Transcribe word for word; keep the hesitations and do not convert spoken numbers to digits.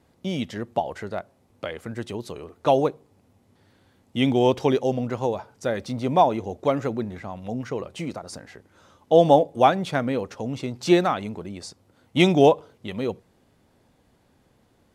一直保持在百分之九左右的高位。英国脱离欧盟之后啊，在经济贸易或关税问题上蒙受了巨大的损失。欧盟完全没有重新接纳英国的意思，英国也没有